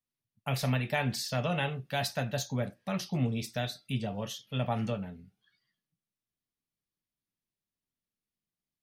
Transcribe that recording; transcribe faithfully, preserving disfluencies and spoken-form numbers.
Els americans s'adonen que ha estat descobert pels comunistes i llavors l'abandonen.